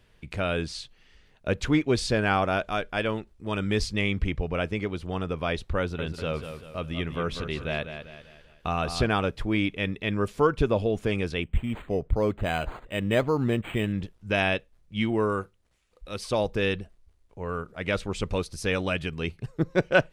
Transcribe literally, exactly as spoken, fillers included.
because a tweet was sent out. I, I, I don't want to misname people, but I think it was one of the vice presidents, presidents of, of, of, of the of university, university that, that uh, uh, sent out a tweet and, and referred to the whole thing as a peaceful protest and never mentioned that you were assaulted, or I guess we're supposed to say allegedly,